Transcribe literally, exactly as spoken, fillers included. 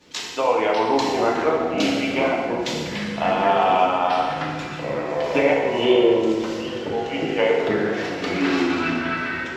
Storia con l'ultima classifica uh,